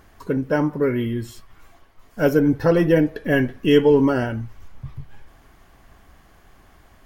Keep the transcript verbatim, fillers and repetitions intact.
contemporaries as an intelligent and able man.